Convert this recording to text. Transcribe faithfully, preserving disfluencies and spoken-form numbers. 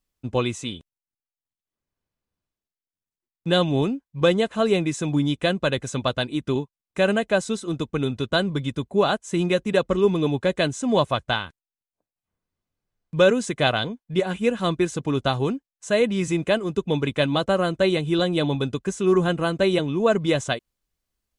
polisi. Namun, banyak hal yang disembunyikan pada kesempatan itu, karena kasus untuk penuntutan begitu kuat sehingga tidak perlu mengemukakan semua fakta. Baru sekarang, di akhir hampir sepuluh tahun, saya diizinkan untuk memberikan mata rantai yang hilang yang membentuk keseluruhan rantai yang luar biasa.